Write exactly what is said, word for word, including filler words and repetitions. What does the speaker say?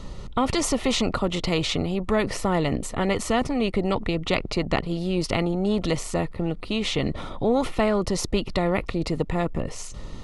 After sufficient cogitation, he broke silence, and it certainly could not be objected that he used any needless circumlocution, or failed to speak directly to the purpose.